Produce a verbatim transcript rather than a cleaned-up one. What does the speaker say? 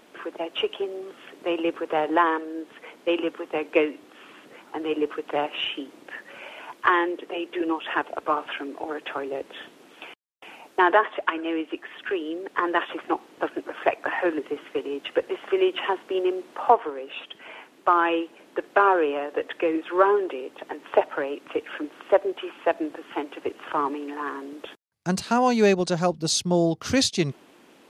with their chickens, they live with their lambs, they live with their goats, and they live with their sheep. And they do not have a bathroom or a toilet. Now that I know is extreme, and that is not doesn't reflect the whole of this village, but this village has been impoverished by the barrier that goes round it and separates it from seventy-seven percent of its farming land. And how are you able to help the small Christian?